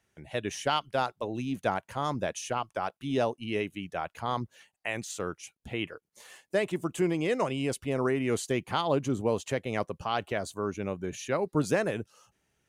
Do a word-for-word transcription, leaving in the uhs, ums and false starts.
And head to shop dot believe dot com. That's shop dot believe dot com and search Pater. Thank you for tuning in on E S P N Radio State College, as well as checking out the podcast version of this show presented